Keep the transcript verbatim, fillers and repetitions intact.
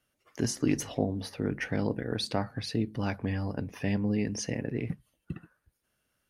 This leads Holmes through a trail of aristocracy, blackmail, and family insanity.